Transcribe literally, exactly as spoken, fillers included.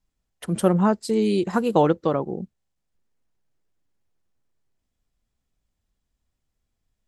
좀처럼 하지, 하기가 어렵더라고.